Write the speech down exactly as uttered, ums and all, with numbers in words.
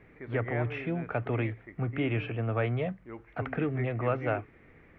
я получил, который мы пережили на войне, открыл мне глаза.